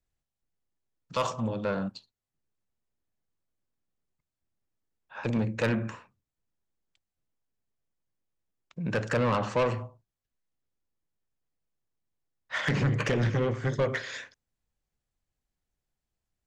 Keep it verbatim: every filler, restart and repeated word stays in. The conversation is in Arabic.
ضخم ولا حجم الكلب؟ انت بتتكلم على الفار؟ حجم الكلب هو في فار؟